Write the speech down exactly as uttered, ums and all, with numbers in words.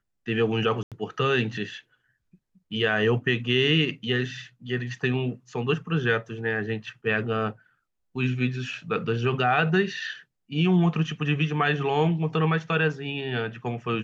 teve alguns jogos importantes. E aí eu peguei e, as- e eles têm um, são dois projetos, né? A gente pega os vídeos da- das jogadas e um outro tipo de vídeo mais longo, contando uma historiazinha de como foi o